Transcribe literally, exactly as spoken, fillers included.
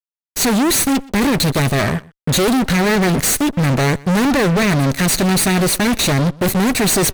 So you sleep better together. J D Power ranks Sleep Number number one in customer satisfaction with mattresses